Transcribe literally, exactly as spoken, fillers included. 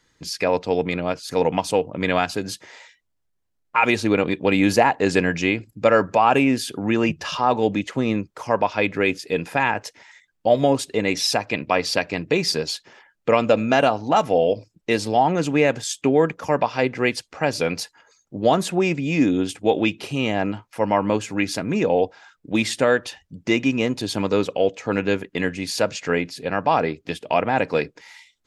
skeletal amino acids, skeletal muscle amino acids. Obviously, we don't want to use that as energy, but our bodies really toggle between carbohydrates and fat almost in a second by second basis. But on the meta level, as long as we have stored carbohydrates present, once we've used what we can from our most recent meal, we start digging into some of those alternative energy substrates in our body just automatically.